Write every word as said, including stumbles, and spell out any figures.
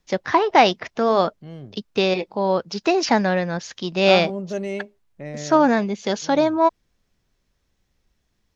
ちょ海外行くと、うん。行って、こう、自転車乗るの好きあ、で、本当に。そうえなんですよ。ー、うん。それも